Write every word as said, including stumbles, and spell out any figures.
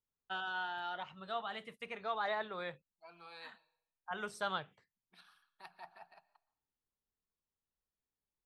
آه راح مجاوب عليه، تفتكر جاوب عليه قال له ايه؟ قال له ايه؟ قال له السمك.